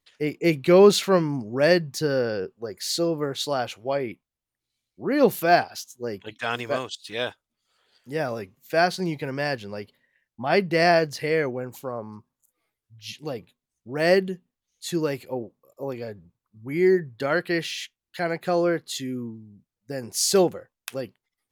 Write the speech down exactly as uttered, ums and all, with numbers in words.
It it goes from red to, like, silver slash white real fast, like Like Donnie fa Most, yeah. Yeah, like, faster than you can imagine, like, my dad's hair went from j like, red to, like, a like, a weird darkish kinda color to then silver, like